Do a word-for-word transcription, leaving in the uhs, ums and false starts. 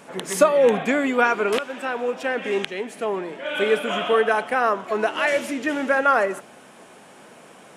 So, there you have it, eleven-time world champion James Toney. For E S News Reporting dot com from the I F C gym in Van Nuys.